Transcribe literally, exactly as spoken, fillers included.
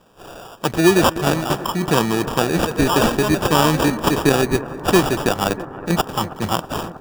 Obwohl es kein akuter Notfall ist, gilt es für die zweiundsiebzigjährige zur Sicherheit ins Krankenhaus.